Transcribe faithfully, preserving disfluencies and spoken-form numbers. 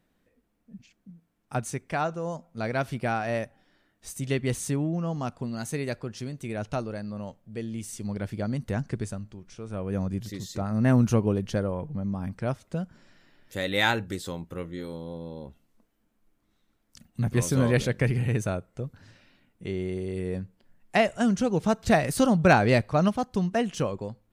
azzeccato, la grafica è stile P S uno ma con una serie di accorgimenti che in realtà lo rendono bellissimo graficamente, anche pesantuccio se la vogliamo dire sì, tutta, sì. Non è un gioco leggero come Minecraft, cioè le albi sono proprio una P S uno non riesce a caricare, esatto, e... è, è un gioco fatto, cioè sono bravi, ecco, hanno fatto un bel gioco,